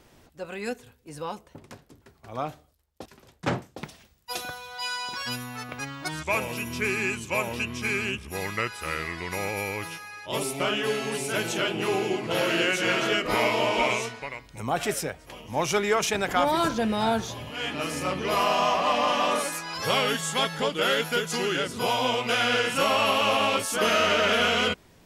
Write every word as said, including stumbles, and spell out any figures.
Dobro jutro, izvolite. Hvala. Zvončići, zvončići, zvone celu noć. Ostaju u sećanju moje neđe proć. Domaćice, može li još jedna kafica? Može, može. Sam glas, da li svako dete čuje zvone za sve.